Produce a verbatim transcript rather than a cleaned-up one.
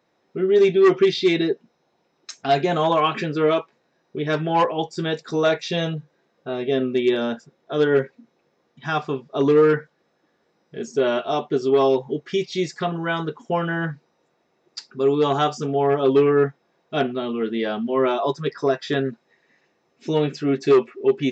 We really do appreciate it. Uh, again, all our auctions are up. We have more Ultimate Collection. Uh, again, the uh, other half of Allure is uh, up as well. O-Pee-Chee's coming around the corner, but we will have some more Allure, uh, not Allure, the uh, more uh, Ultimate Collection flowing through to O-Pee-Chee.